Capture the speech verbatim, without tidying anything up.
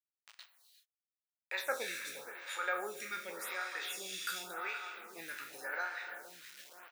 Esta película fue la última aparición de Sean Connery en la pantalla grande.